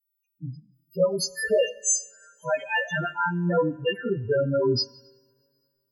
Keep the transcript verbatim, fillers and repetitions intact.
those cuts, like I, I know they could have done those